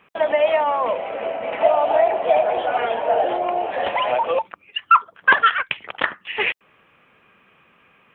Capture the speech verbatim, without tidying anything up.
了没有？我们这里买猪。